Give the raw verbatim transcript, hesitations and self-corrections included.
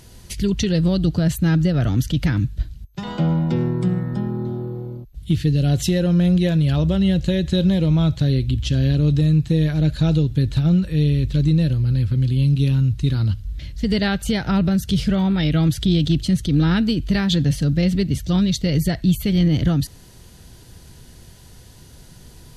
isključile vodu koja snabdeva romski kamp. I Federacija Romengian i Albania te ternero mata egipciaia rodente Arakadol petan e tradinero mane familiengian Tirana. Federacija albanskih Roma i romski i egipćanski mladi traže da se obezbedi sklonište za iseljene romske